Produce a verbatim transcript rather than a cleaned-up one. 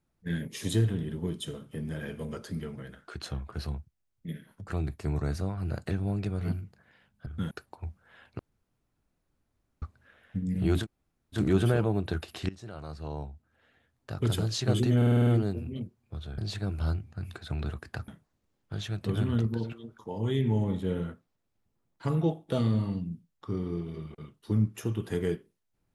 네, 주제를 이루고 있죠. 옛날 앨범 같은 경우에는. 그쵸. 그래서 예, 그런 느낌으로 해서 한 앨범 한 개만 음, 한, 한 네. 듣고 음, 요즘 요즘 요즘 그래서 앨범은 또 이렇게 길진 않아서 딱 한 한 그렇죠. 시간 요즘 뛰면은 앨범은 맞아요. 한 시간 반? 한 그 정도 이렇게 딱 한 시간 요즘 뛰면은 딱 되더라고요. 앨범은 거의 뭐 이제 한 곡당 그 분초도 되게